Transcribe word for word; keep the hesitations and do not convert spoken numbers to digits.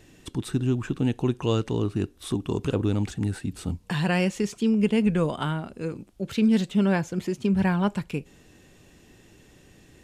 Pocit, že už je to několik let, ale je, jsou to opravdu jenom tři měsíce. Hraje si s tím kde kdo a upřímně řečeno, já jsem si s tím hrála taky.